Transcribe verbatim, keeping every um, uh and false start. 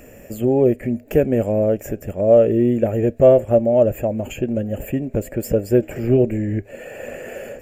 avec une caméra, et cetera. Et il n'arrivait pas vraiment à la faire marcher de manière fine parce que ça faisait toujours du,